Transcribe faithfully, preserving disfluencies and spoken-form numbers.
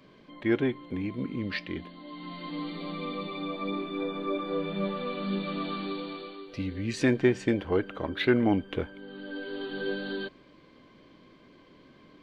direkt neben ihm steht. Die Wiesente sind heute ganz schön munter.